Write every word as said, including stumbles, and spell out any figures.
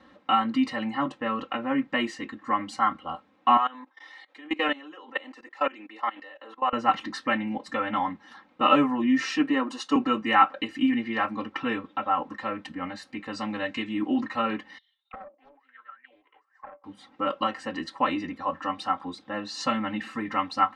and detailing how to build a very basic drum sampler. I'm going to be going a little bit into the coding behind it, as well as actually explaining what's going on. But overall, you should be able to still build the app, if even if you haven't got a clue about the code, to be honest, because I'm going to give you all the code. But like I said, it's quite easy to get hold of drum samples. There's so many free drum samples